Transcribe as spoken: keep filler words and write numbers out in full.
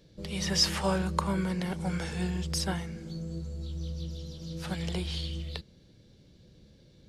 Dieses vollkommene Umhülltsein von Licht